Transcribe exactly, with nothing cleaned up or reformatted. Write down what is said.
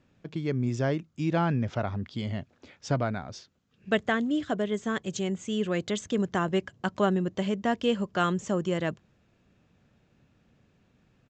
कि ये missile Iran ने फराहम किए हैं। सबानास। बरतानवी खबर रसा एजेंसी रॉयटर्स के मुताबिक अक़वाम मुत्तहिदा के हुक्काम सऊदी अरब